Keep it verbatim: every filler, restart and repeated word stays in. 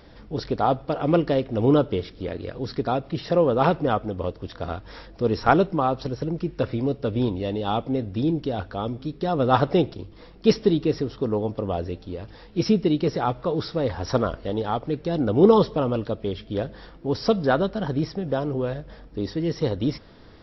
उस किताब पर अमल का एक नमूना पेश किया गया। उस किताब की शरह वज़ाहत में आपने बहुत कुछ कहा। तो रिसालत में आप सल्लल्लाहु अलैहि वसल्लम की तफ़हीम व तबीन, यानी आपने दीन के अहकाम की क्या वज़ाहतें की, किस तरीके से उसको लोगों पर वाज़े किया, इसी तरीके से आपका उसवा हसना, यानी आपने क्या नमूना उस पर अमल का पेश किया, वो सब ज़्यादातर हदीस में बयान हुआ है। तो इस वजह से हदीस